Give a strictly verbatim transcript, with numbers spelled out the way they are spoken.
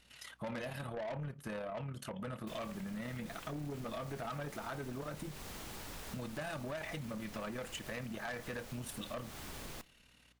هو من الاخر هو عملة عملة ربنا في الارض، لان هي من اول ما الارض اتعملت لحد دلوقتي والذهب واحد ما بيتغيرش، فاهم؟ دي حاجه كده كنوز في الارض